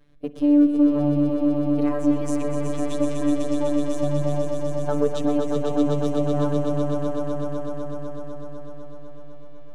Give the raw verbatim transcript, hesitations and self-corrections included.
It came from home, it has a history of which